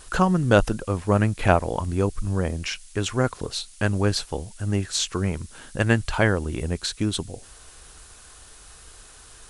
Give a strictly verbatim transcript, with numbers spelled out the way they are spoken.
A common method of running cattle on the open range is reckless and wasteful in the extreme and entirely inexcusable.